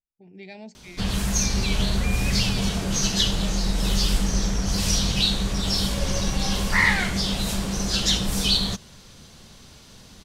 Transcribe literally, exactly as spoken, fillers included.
Digamos que